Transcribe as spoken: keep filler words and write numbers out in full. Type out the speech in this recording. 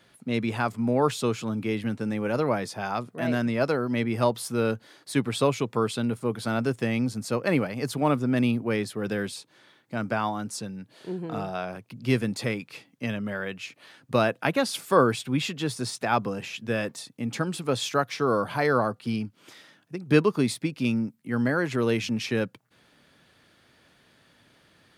maybe have more social engagement than they would otherwise have. Right. And then the other maybe helps the super social person to focus on other things. And so anyway, it's one of the many ways where there's kind of balance and mm-hmm. uh, give and take in a marriage. But I guess first we should just establish that in terms of a structure or hierarchy, I think biblically speaking, your marriage relationship